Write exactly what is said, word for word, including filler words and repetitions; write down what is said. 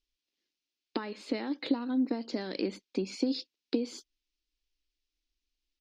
Bei sehr klarem Wetter ist die Sicht bis